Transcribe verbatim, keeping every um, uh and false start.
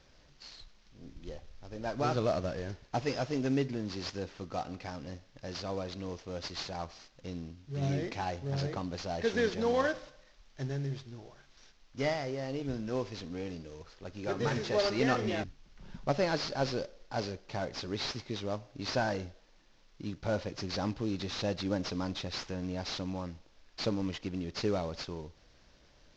Yeah, I think that. Well, there's a lot of that. Yeah. I think I think the Midlands is the forgotten county. There's always North versus South in right, the U K right. as a conversation. Because there's North, and then there's North. Yeah, yeah, and even the North isn't really North. Like you got but Manchester, you're not. New. Well, I think as as a as a characteristic as well. You say, you perfect example. You just said you went to Manchester and you asked someone. Someone was giving you a two-hour tour.